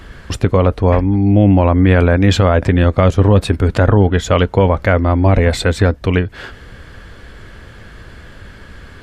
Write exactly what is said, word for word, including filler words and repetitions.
Mustikoilla tuo mummolla mieleen isoäitini, joka asui Ruotsinpyhtään Ruukissa, oli kova käymään marjassa ja sieltä tuli